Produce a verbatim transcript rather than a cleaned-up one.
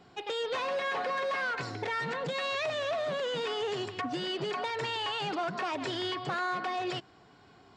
జీవితమే ఒక దీపావళి.